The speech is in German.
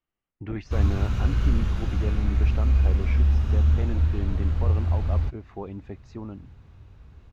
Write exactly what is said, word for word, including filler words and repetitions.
Durch seine antimikrobiellen Bestandteile schützt der Tränenfilm den vorderen Augapfel vor Infektionen.